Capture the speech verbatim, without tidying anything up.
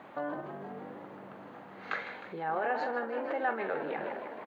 Y ahora solamente la melodía.